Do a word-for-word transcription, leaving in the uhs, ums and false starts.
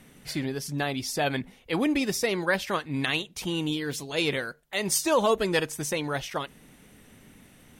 excuse me, this is ninety-seven, it wouldn't be the same restaurant nineteen years later, and still hoping that it's the same restaurant